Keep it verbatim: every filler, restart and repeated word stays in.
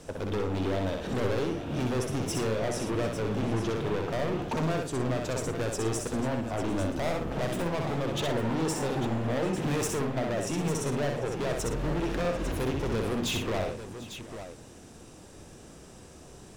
de două milioane de lei, investiție asigurată din bugetul local. Comerțul în această piață este non-alimentar. Platforma comercială nu este un mall, nu este un magazin, este doar o piață publică ferită de vânt și ploaie.